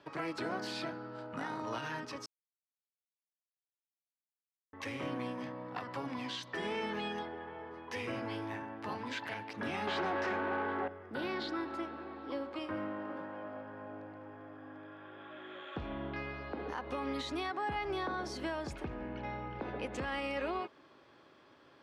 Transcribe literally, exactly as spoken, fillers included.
Пройдет все, наладится. Ты меня, а помнишь ты меня? Ты меня помнишь, как нежно ты, нежно ты любил. А помнишь, небо роняло звезды и твои руки.